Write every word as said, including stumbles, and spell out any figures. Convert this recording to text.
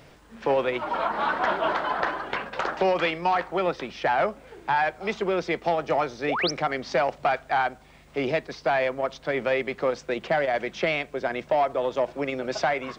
for the for the Mike Willesee show. Uh, Mister Willesee apologises he couldn't come himself, but um, he had to stay and watch T V because the carryover champ was only five dollars off winning the Mercedes